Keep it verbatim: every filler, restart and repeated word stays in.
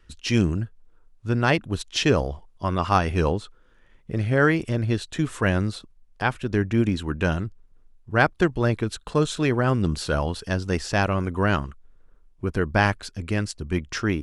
June. The night was chill on the high hills, and Harry and his two friends, after their duties were done, wrapped their blankets closely around themselves as they sat on the ground, with their backs against a big tree.